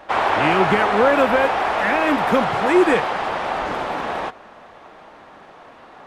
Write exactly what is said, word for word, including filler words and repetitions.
He'll get rid of it and complete it.